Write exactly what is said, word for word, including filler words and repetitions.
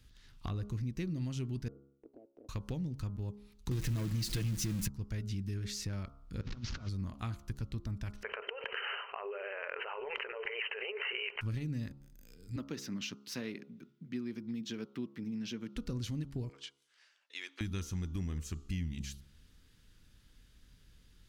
Але когнітивно може бути помилка, бо коли ти на одній сторінці енциклопедії дивишся, там сказано Арктика тут, Антарктика тут, але загалом це на одній сторінці. Тварини написано, що цей білий ведмідь живе тут, пінгвіни живуть тут, але ж вони поруч. І відповідно, що ми думаємо, що північ